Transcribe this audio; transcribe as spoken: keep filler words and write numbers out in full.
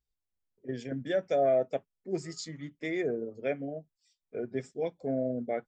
Et j'aime bien ta, ta positivité, euh, vraiment. Euh, des fois, quand, bah,